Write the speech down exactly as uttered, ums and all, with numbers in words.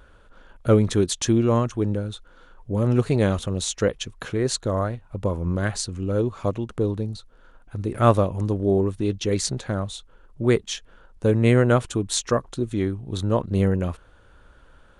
owing to its two large windows, one looking out on a stretch of clear sky above a mass of low huddled buildings, and the other on the wall of the adjacent house, which, though near enough to obstruct the view, was not near enough.